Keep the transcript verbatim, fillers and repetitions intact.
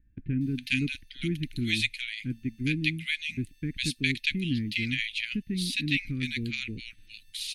attended looked quizzically at the grinning, bespectacled teenager sitting in a cardboard box.